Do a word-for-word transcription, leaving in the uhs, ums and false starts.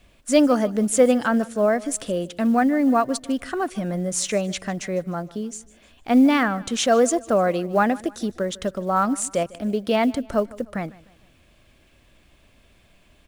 Zingle had been sitting on the floor of his cage and wondering what was to become of him in this strange country of monkeys. And now, to show his authority, one of the keepers took a long stick and began to poke the prince.